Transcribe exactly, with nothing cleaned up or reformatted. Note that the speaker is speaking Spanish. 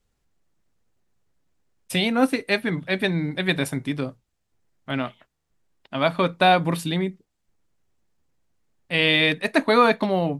Sí, no, sí, es bien, es bien, es bien decentito. Bueno, abajo está Burst Limit. Eh, este juego es como